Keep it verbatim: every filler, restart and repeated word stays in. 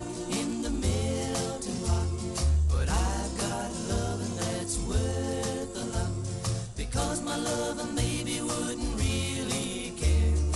in the melting pot, but I've got loving that's worth a lot, because my loving baby wouldn't